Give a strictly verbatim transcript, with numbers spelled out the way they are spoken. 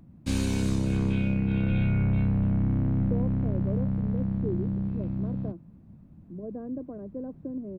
मैदानपणाचे लक्षण है।